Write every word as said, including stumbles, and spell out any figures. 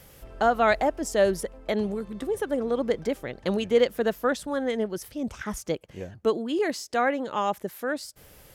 of our episodes, and we're doing something a little bit different. And we did it for the first one, and it was fantastic. Yeah. But we are starting off the first